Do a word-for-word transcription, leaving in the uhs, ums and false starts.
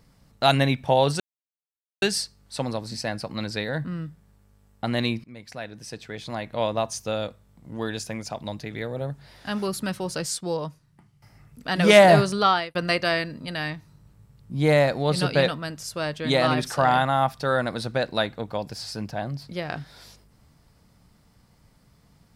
And then he pauses. Someone's obviously saying something in his ear. Mm. And then he makes light of the situation, like, oh, that's the weirdest thing that's happened on T V or whatever. And Will Smith also swore. And it was, yeah. it was live, and they don't, you know. Yeah, it was you're not, a bit. You're not meant to swear during yeah, live. Yeah, and he was so. crying after, and it was a bit like, oh God, this is intense. Yeah.